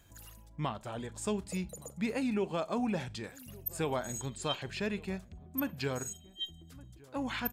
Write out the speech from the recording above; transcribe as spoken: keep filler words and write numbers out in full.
مع تعليق صوتي بأي لغة أو لهجة، سواء كنت صاحب شركة، متجر، أو حتى